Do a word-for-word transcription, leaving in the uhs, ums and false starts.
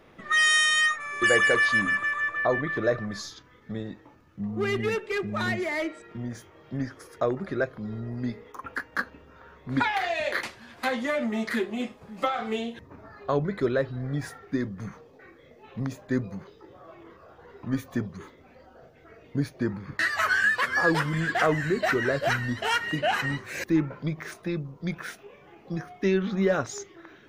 If I catch you, I'll make you like Miss me. Will you keep quiet? Miss Miss I'll make you like me. Hey, I hear me, me, by me. I'll make you like Mister Boo. Mister Boo. Mister Boo. Mister Boo. I will I will make your life mixed mixed mixed mixed mysterious.